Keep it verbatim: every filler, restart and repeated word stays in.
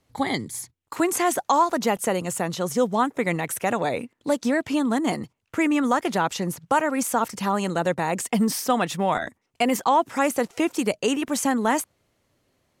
Quince. Quince has all the jet-setting essentials you'll want for your next getaway, like European linen, premium luggage options, buttery soft Italian leather bags, and so much more. And is all priced at fifty to eighty percent less.